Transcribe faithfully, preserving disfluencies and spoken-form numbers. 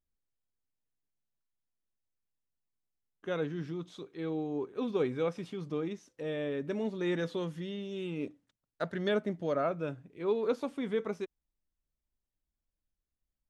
Cara, Jujutsu, eu. Os dois, eu assisti os dois. É, Demon Slayer, eu só vi a primeira temporada. Eu, eu só fui ver pra ser.